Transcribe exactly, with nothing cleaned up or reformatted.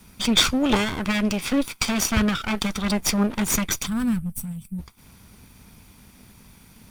In der Schule werden die Fünftklässler nach alter Tradition als Sextaner bezeichnet.